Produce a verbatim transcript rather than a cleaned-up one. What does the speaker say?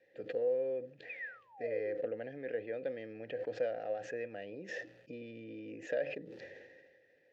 Todo, eh, por lo menos en mi región, también muchas cosas a base de maíz. Y sabes que